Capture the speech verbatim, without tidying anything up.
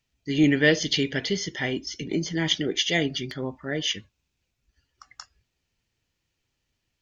The university participates in international exchange and cooperation.